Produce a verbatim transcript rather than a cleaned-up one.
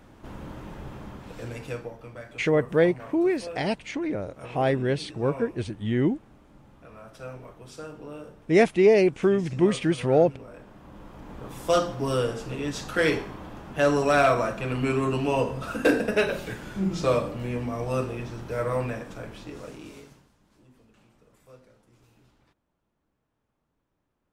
And they kept walking back. Short break. Who is actually a high-risk worker? Is it you? And I tell him, like, what's up, blood? The F D A approved boosters for all. Like, fuck bloods, nigga. It's crap. Hella loud, like in the middle of the mall. So me and my little niggas just got on that type shit. Like, yeah.